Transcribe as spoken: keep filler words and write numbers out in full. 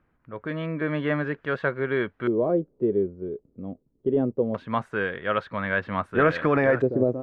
ろくにん組ゲーム実況者グループワイテルズのキリアンと申します。よろしくお願いします。よろしくお願いいたします。